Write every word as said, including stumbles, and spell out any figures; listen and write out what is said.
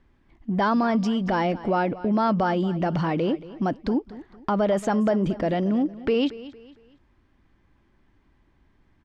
ದಾಮಾಜಿ ಗಾಯಕ್ವಾಡ್ ಉಮಾಬಾಯಿ ದಭಾಡೆ ಮತ್ತು ಅವರ ಸಂಬಂಧಿಕರನ್ನು ಪೇಶ್